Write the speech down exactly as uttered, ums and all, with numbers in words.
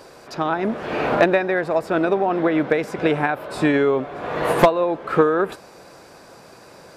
time. And then there's also another one where you basically have to follow curves.